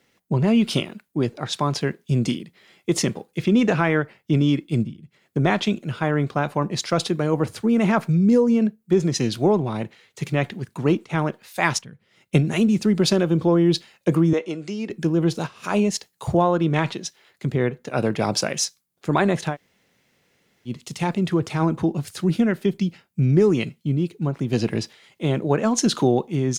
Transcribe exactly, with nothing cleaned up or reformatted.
Well, now you can with our sponsor, Indeed. It's simple. If you need to hire, you need Indeed. The matching and hiring platform is trusted by over three and a half million businesses worldwide to connect with great talent faster. And ninety-three percent of employers agree that Indeed delivers the highest quality matches compared to other job sites. For my next hire, to tap into a talent pool of three hundred fifty million unique monthly visitors. And what else is cool is